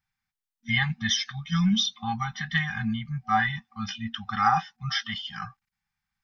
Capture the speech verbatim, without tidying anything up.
Während des Studiums arbeitete er nebenbei als Lithograph und Stecher.